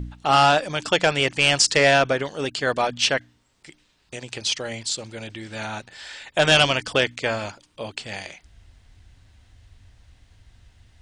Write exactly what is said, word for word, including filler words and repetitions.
Uh, I'm going to click on the Advanced tab. I don't really care about check any constraints, so I'm going to do that. And then I'm going to click uh, OK.